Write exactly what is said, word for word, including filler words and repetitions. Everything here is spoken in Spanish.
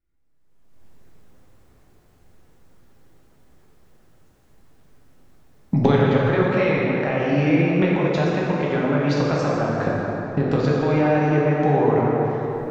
Bueno, yo creo que ahí me corchaste porque yo no me he visto Casablanca. Entonces voy a irme por